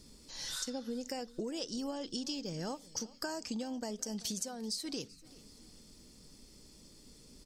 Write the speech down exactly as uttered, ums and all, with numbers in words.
제가 보니까 올해 이월 일일에요. 국가균형발전 비전 수립.